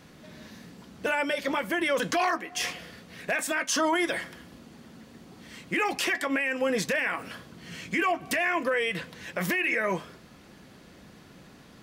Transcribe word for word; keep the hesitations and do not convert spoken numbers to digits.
that I'm making my videos are garbage. That's not true either. You don't kick a man when he's down. You don't downgrade a video